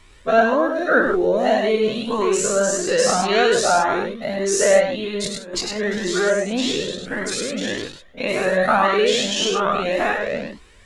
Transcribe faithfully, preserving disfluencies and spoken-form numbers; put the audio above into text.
Well, that it equals us on the other side, and said used to recognition principle in the combination of the happen.